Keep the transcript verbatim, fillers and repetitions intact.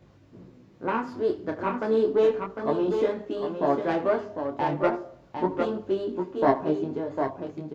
Last week, the company waived commission fee for drivers and booking fee for passengers.